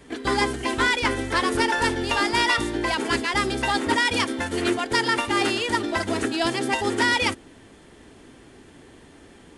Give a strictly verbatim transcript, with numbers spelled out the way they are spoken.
primarias para ser festivalera y aplacar a mis contrarias, sin importar las caídas por cuestiones secundarias.